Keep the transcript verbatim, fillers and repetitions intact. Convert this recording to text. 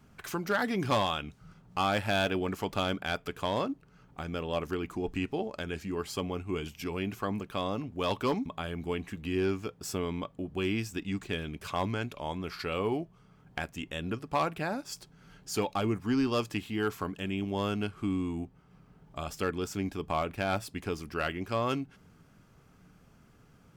From Dragon Con. I had a wonderful time at the con. I met a lot of really cool people, and if you are someone who has joined from the con, welcome. I am going to give some ways that you can comment on the show at the end of the podcast. So I would really love to hear from anyone who uh, started listening to the podcast because of Dragon Con.